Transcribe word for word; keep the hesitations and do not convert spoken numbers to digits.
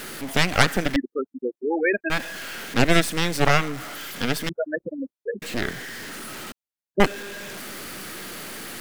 thing, I tend to be the person who goes, "Oh, wait a minute. Maybe this means that I'm. Maybe this means I'm making a mistake here." But